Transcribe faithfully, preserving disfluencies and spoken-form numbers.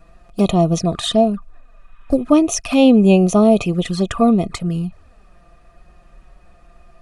Yet I was not sure. But whence came the anxiety which was a torment to me?